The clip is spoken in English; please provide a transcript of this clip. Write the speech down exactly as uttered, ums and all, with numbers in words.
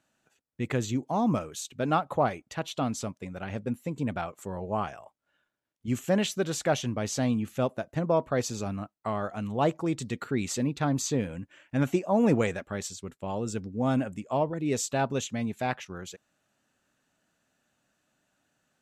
because you almost, but not quite, touched on something that I have been thinking about for a while. You finished the discussion by saying you felt that pinball prices on, are unlikely to decrease anytime soon, and that the only way that prices would fall is if one of the already established manufacturers